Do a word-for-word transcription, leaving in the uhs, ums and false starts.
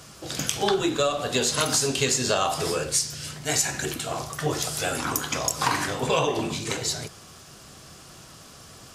All we got are just hugs and kisses afterwards. That's a good dog. Oh, it's a very good dog. Oh, yes.